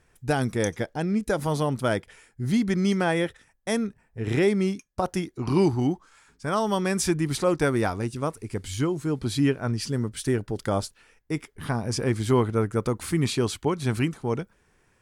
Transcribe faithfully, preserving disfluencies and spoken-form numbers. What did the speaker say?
Duinkerke, Anita van Zandwijk, Wiebe Niemeyer en Remy Patiruhu. Zijn allemaal mensen die besloten hebben, ja, weet je wat? Ik heb zoveel plezier aan die Slimmer Presteren podcast. Ik ga eens even zorgen dat ik dat ook financieel support. Die zijn vriend geworden.